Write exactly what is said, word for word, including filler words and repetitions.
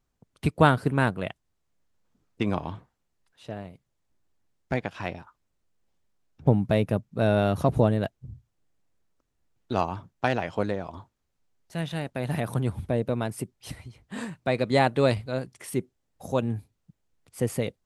ที่กว้างขึ้นมากเลยอะจริงเหรอใช่ไปกับใครอ่ะผมไปกับเอ่อครอบครัวนี่แหละเหรอไปหลายคนเลยเหรอใช่ใช่ไปหลายคนอยู่ไปประมาณสิบไปกับญาติด้วยก็สิบคนเศษ